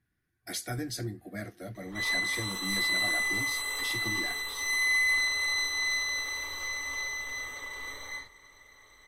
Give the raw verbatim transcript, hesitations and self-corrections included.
Està densament coberta per una xarxa de vies navegables, així com llacs.